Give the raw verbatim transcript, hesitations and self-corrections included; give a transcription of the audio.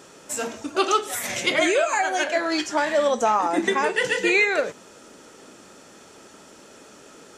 So scared. You are like a retarded little dog. How cute.